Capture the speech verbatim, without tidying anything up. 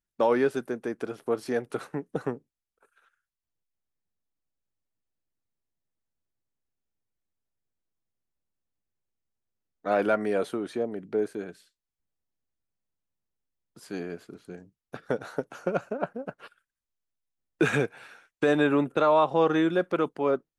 Obvio, setenta y tres por ciento. Ay, la mía sucia mil veces. Sí, eso sí. Tener un trabajo horrible, pero poder,